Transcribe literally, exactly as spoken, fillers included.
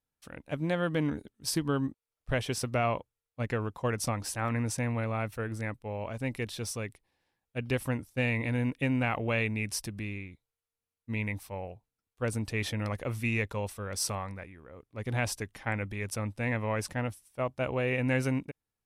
I've never been super precious about like a recorded song sounding the same way live, for example. I think it's just like a different thing, and in, in that way needs to be meaningful presentation or like a vehicle for a song that you wrote. Like it has to kind of be its own thing. I've always kind of felt that way. And there's an